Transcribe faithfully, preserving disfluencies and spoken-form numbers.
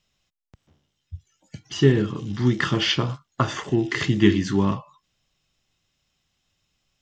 Pierres, boue et crachats, affronts, cris dérisoires